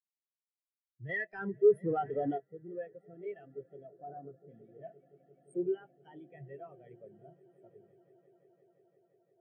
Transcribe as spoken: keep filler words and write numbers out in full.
नयाँ कामको सुरुवात गर्न खोज्नुभएको छ भने राम्रोसँग परामर्श लिएर शुभ लाभ तालिका हेरेर अगाडि बढ्न सक्नुहुन्छ।